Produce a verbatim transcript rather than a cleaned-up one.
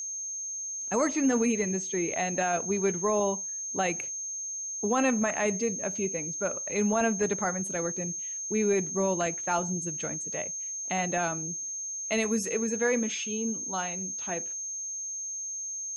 I worked in the weed industry, and uh, we would roll like one of my, I did a few things, but in one of the departments that I worked in, we would roll like thousands of joints a day. And, um, and it was, it was a very machine line type